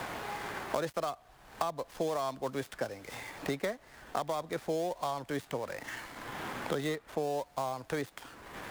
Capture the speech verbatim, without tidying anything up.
और इस तरह अब फोर आर्म को ट्विस्ट करेंगे, ठीक है। अब आपके फोर आर्म ट्विस्ट हो रहे हैं, तो ये फोर आर्म ट्विस्ट